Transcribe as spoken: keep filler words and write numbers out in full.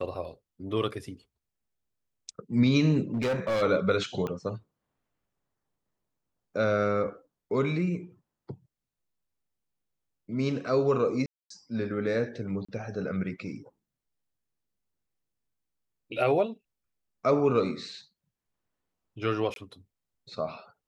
صراحة دورك يا سيدي. مين جاب اه لا بلاش كورة صح. آه قول لي. مين أول رئيس للولايات المتحدة الأمريكية؟ الأول أول رئيس. جورج واشنطن. صح.